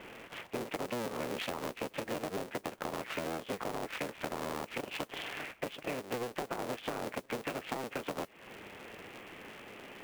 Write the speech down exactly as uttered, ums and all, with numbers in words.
introdurre, diciamo, tutti gli elementi per conoscersi, conoscerselo e è diventata una versione che è più interessante soprattutto